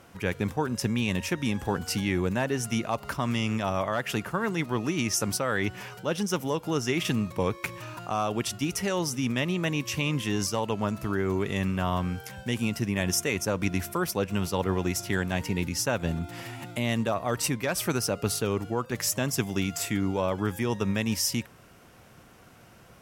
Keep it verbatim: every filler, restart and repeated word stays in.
subject important to me, and it should be important to you, and that is the upcoming, uh, or actually currently released, I'm sorry, Legends of Localization book, uh, which details the many, many changes Zelda went through in um, making it to the United States. That'll be the first Legend of Zelda released here in nineteen eighty-seven. And uh, our two guests for this episode worked extensively to uh, reveal the many secrets